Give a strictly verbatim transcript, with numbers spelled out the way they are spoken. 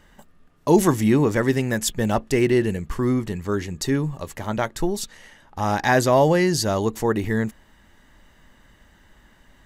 overview of everything that's been updated and improved in version two of Condoc Tools. Uh, as always, uh, look forward to hearing